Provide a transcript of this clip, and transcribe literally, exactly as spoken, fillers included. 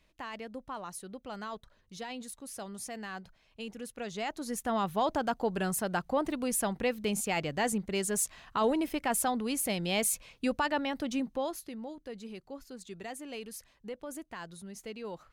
do Palácio do Planalto, já em discussão no Senado. Entre os projetos estão a volta da cobrança da contribuição previdenciária das empresas, a unificação do I C M S e o pagamento de imposto e multa de recursos de brasileiros depositados no exterior.